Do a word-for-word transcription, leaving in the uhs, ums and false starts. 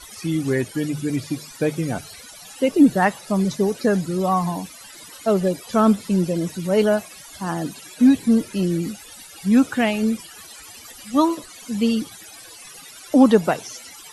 see where twenty twenty-six is taking us. Stepping back from the short-term brouhaha over Trump in Venezuela and Putin in Ukraine, will the order-based